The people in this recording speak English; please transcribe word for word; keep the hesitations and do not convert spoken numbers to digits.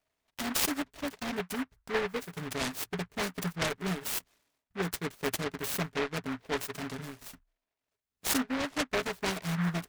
Nancy had put on a deep blue visiting dress with a pocket of white lace, which was fitted with a simple ribbon corset underneath. She wore her butterfly amulet